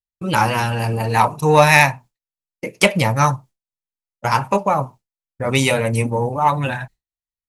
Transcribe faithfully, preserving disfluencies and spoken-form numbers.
Tóm lại là là là là ông thua ha, ch chấp nhận hông? Và hạnh phúc hông? Rồi bây giờ là nhiệm vụ của ông là